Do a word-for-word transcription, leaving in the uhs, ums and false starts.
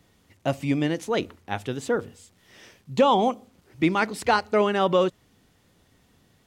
a few minutes late after the service. Don't be Michael Scott throwing elbows.